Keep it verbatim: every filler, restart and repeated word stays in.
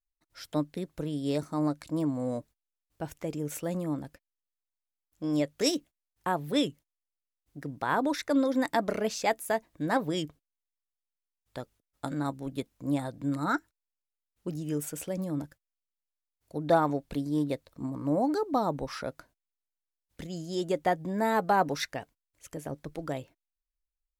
что ты приехала к нему», — повторил слоненок. «Не ты, а вы. К бабушкам нужно обращаться на «вы». «Так она будет не одна?» — удивился слоненок. «К удаву приедет много бабушек?» «Приедет одна бабушка», — сказал попугай.